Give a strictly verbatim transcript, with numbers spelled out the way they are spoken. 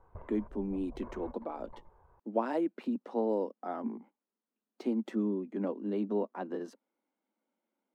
good for me to talk about why people um, tend to, you know, label others